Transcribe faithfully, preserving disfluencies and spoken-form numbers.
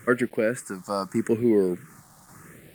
large request of uh, people who are